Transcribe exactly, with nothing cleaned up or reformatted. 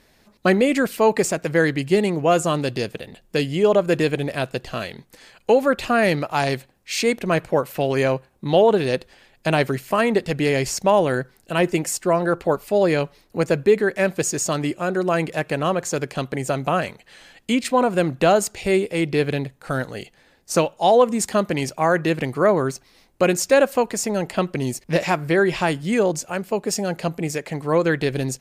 My major focus at the very beginning was on the dividend, the yield of the dividend at the time. Over time, I've shaped my portfolio, molded it, and I've refined it to be a smaller and I think stronger portfolio with a bigger emphasis on the underlying economics of the companies I'm buying. Each one of them does pay a dividend currently. So all of these companies are dividend growers, but instead of focusing on companies that have very high yields, I'm focusing on companies that can grow their dividends